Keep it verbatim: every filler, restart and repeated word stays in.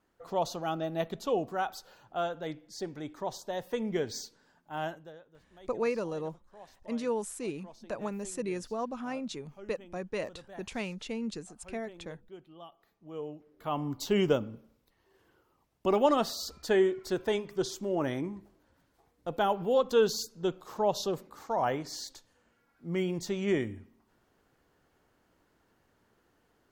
cross around their neck at all. Perhaps uh, they simply cross their fingers. Uh, the, the but wait a little, and you will see that when the city is well behind you, bit by bit, the train changes its character. Good luck will come to them. But I want us to, to think this morning about what does the cross of Christ mean to you?